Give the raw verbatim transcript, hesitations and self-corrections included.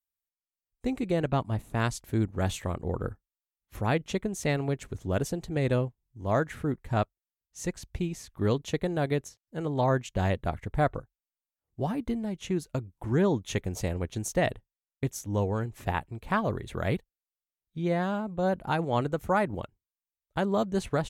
Think again about my fast food restaurant order. Fried chicken sandwich with lettuce and tomato, large fruit cup, six-piece grilled chicken nuggets, and a large Diet Doctor Pepper. Why didn't I choose a grilled chicken sandwich instead? It's lower in fat and calories, right? Yeah, but I wanted the fried one. I love this restaurant